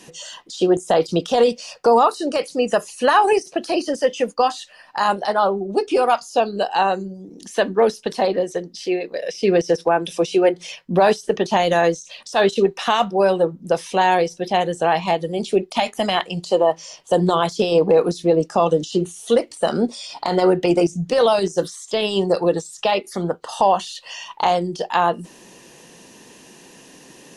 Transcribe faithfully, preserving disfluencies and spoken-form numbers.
She would say to me, Kelly, go out and get me the flouriest potatoes that you've got, um, and I'll whip you up some um, some roast potatoes. And she she was just wonderful. She would roast the potatoes. So she would parboil the, the flouriest potatoes that I had, and then she would take them out into the, the night air where it was really cold, and she'd flip them, and there would be these billows of steam that would escape from the pot. And uh,